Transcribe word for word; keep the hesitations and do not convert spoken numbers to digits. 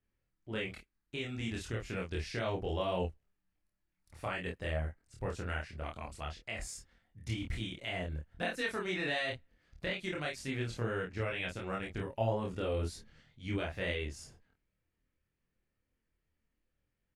link in the description of this show below. Find it there, sportsinteraction.com slash SDPN. That's it for me today. Thank you to Mike Stevens for joining us and running through all of those U F As.